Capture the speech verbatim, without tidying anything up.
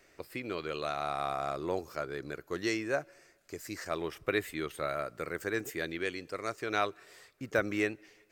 Fino de la lonja de Mercolleida, que fija los precios a, de referencia a nivel internacional, y también